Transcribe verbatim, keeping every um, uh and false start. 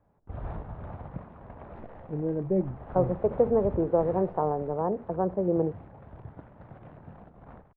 Els efectes negatius de la Gran Sala endavant es van seguir manifestant.